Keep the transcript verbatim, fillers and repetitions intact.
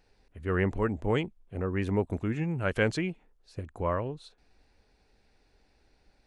"A very important point, and a reasonable conclusion, I fancy," said Quarles.